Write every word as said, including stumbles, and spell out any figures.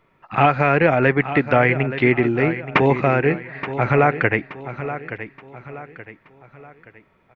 ஆகாறு அளவிட்டு தாயினும் கேடில்லை போகாறு அகலாக்கடை அகலாக்கடை அகலாக்கடை அகலாக்கடை